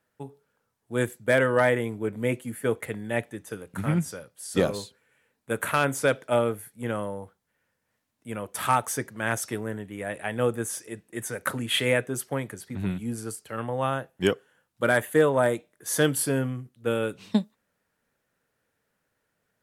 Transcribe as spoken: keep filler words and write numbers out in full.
with better writing would make you feel connected to the concept. Mm-hmm. So yes. the concept of, you know, you know, toxic masculinity. I, I know this, it, it's a cliche at this point because people mm-hmm. use this term a lot. Yep. But I feel like Simpson, the